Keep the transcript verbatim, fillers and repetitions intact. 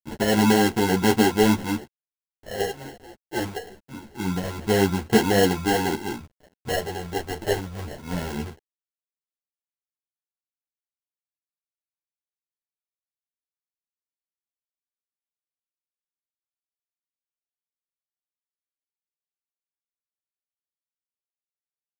Japan America on a different basis, and, and, and by the size of putting all together, it's having a different pages.